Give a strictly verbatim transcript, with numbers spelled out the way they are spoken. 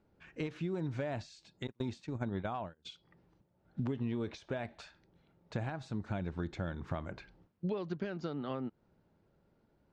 If you invest at least two hundred dollars, wouldn't you expect to have some kind of return from it? Well, it depends on, on